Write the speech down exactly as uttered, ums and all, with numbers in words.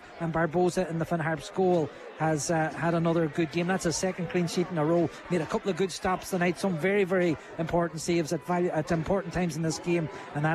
and Barbosa in the Finn Harps goal has uh, had another good game. That's a second clean sheet in a row. Made a couple of good stops tonight, some very very important saves at, value, at important times in this game, and that